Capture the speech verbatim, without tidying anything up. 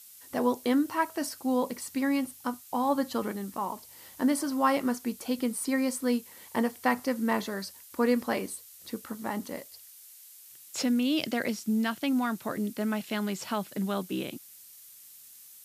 that will impact the school experience of all the children involved. And this is why it must be taken seriously and effective measures put in place to prevent it. To me, there is nothing more important than my family's health and well-being.